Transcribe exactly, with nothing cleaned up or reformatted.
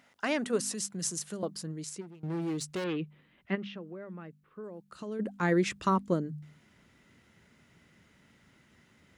I am to assist Missus Phillips in receiving New Year's Day, and shall wear my pearl-colored Irish poplin.